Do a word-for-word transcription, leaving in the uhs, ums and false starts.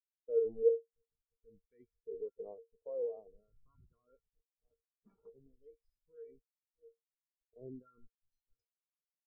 So some fakes they're working on it for quite a while now. Probably got it in the late spring. And um,